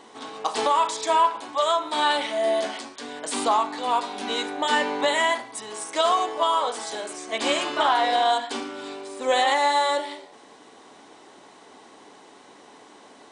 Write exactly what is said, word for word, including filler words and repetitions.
A fox trot above my head, a sock hop beneath my bed, disco balls just hanging by a thread.